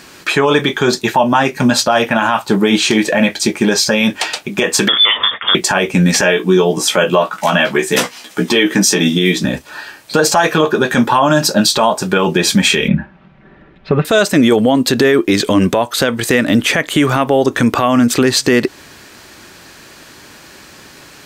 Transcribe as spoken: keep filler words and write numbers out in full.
purely because if I make a mistake and I have to reshoot any particular scene, it gets a bit taking this out with all the thread lock on everything, but do consider using it. So let's take a look at the components and start to build this machine. So the first thing you'll want to do is unbox everything and check you have all the components listed.